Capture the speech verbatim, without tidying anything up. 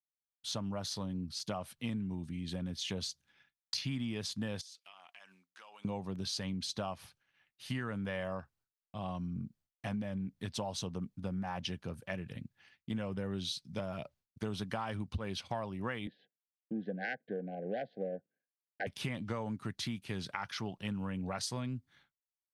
some wrestling stuff in movies, and it's just tediousness uh, and going over the same stuff here and there. Um, and then it's also the the magic of editing. You know, there was the there was a guy who plays Harley Race, who's an actor, not a wrestler. I can't go and critique his actual in-ring wrestling,